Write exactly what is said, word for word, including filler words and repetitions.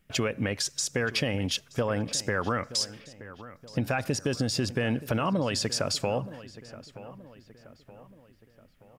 Graduate makes spare change filling spare rooms. In fact, this business has been phenomenally successful.